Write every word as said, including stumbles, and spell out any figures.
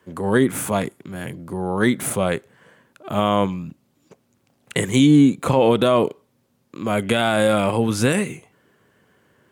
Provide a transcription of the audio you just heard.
Great fight, man. Great fight. Um, and he called out my guy, uh, Jose.